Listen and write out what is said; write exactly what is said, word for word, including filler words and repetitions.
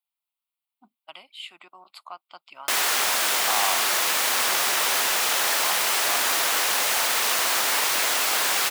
あれ狩猟を使ったって言わない。あ